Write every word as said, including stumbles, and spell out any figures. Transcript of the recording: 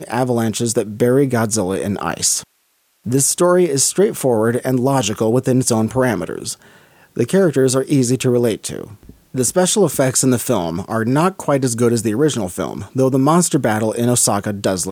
avalanches that bury Godzilla in ice. This story is straightforward and logical within its own parameters. The characters are easy to relate to. The special effects in the film are not quite as good as the original film, though the monster battle in Osaka does look